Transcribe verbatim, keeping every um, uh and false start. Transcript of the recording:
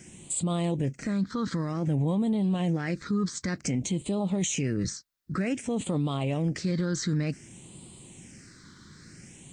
Smile but thankful for all the women in my life who've stepped in to fill her shoes. Grateful for my own kiddos who make